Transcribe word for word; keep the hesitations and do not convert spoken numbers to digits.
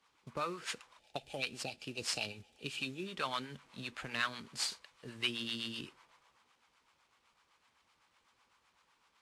both appear exactly the same. If you read on, you pronounce the